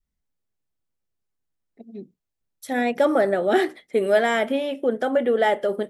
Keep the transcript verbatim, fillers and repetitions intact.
อืมใช่ก็เหมือนแบบว่าถึงเวลาที่คุณต้องไปดูแลตัวคุณ